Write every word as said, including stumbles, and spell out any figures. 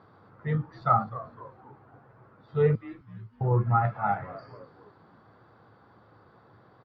Pink sun swimming before my eyes.